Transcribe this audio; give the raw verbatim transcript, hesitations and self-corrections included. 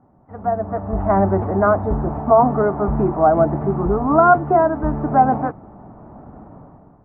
To benefit from cannabis, and not just a small group of people. I want the people who love cannabis to benefit.